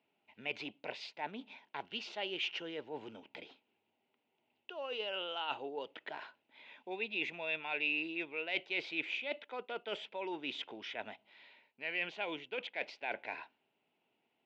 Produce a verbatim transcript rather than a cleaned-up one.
Medzi prstami a vysaješ, čo je vo vnútri. To je lahôdka. Uvidíš, môj malý, v lete si všetko toto spolu vyskúšame. Neviem sa už dočkať, starka.